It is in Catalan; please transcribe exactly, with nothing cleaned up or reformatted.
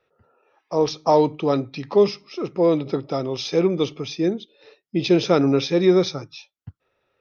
Els autoanticossos es poden detectar en el sèrum dels pacients mitjançant una sèrie d'assaigs.